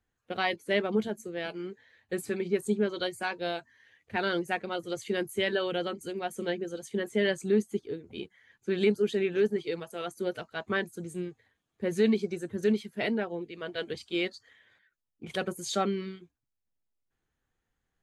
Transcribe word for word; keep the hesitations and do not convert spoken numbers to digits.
bereit, selber Mutter zu werden, ist für mich jetzt nicht mehr so, dass ich sage, keine Ahnung, ich sage immer so das Finanzielle oder sonst irgendwas, sondern ich mir so, das Finanzielle, das löst sich irgendwie. So die Lebensumstände, die lösen nicht irgendwas, aber was du jetzt auch gerade meinst, so diesen persönliche, diese persönliche Veränderung, die man dann durchgeht, ich glaube, das ist schon